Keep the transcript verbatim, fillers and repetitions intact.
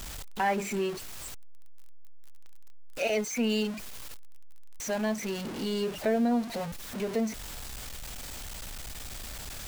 Ay, sí. Eh, sí, son así. Y, pero me gustó. Yo pensé